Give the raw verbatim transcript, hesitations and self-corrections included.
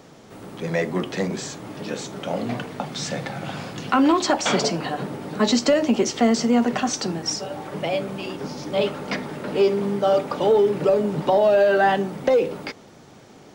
They make good things. Just don't upset her. I'm not upsetting her. I just don't think it's fair to the other customers. Many snake in the cauldron boil and bake.